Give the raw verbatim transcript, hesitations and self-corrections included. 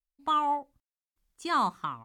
包，叫好。